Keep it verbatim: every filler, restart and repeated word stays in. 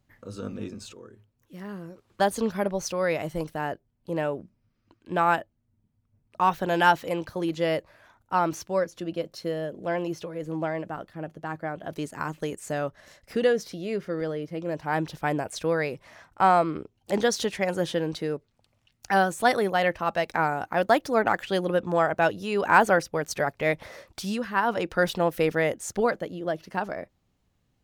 That was an amazing story. Yeah, that's an incredible story. I think that, you know, not often enough in collegiate um, sports do we get to learn these stories and learn about kind of the background of these athletes. So kudos to you for really taking the time to find that story. Um, and just to transition into a slightly lighter topic, uh, I would like to learn actually a little bit more about you as our sports director. Do you have a personal favorite sport that you like to cover?